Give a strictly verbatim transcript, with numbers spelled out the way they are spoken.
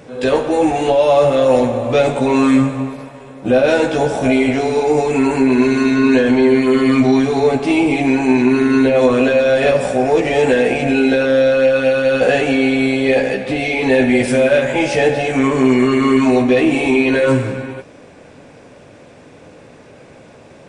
اتقوا الله ربكم لا تخرجوهن من بيوتهن ولا يخرجن إلا أن يأتين بفاحشة مبينة